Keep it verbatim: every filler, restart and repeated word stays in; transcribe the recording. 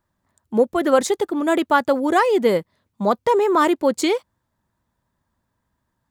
முப்பது வருஷத்துக்கு முன்னாடி பாத்த ஊரா இது? மொத்தமே மாறிப் போச்சு.